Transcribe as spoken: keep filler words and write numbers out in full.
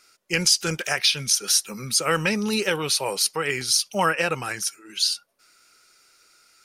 Instant action systems are mainly aerosol sprays or atomizers.